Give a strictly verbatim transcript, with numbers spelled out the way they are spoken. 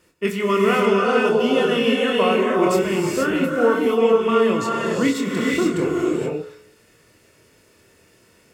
If you unravel all the D N A in your body, it would span thirty-four billion miles, reaching to Pluto.